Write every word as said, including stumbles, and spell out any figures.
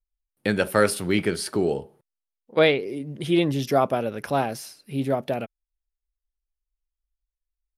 in the first week of school. Wait, he didn't just drop out of the class. He dropped out of...